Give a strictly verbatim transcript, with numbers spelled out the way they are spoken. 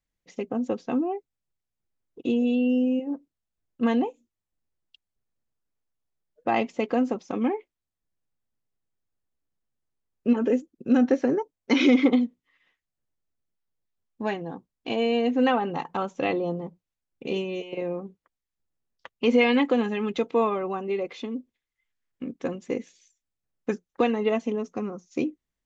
Seconds of Summer. Y... ¿Mane? Five Seconds of Summer. ¿No te, no te suena? Bueno, es una banda australiana. Eh, y se van a conocer mucho por One Direction. Entonces, pues bueno, yo así los conocí.